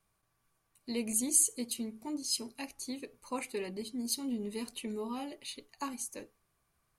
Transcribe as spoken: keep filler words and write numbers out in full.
L'exis est une condition active proche de la définition d'une vertu morale chez Aristote.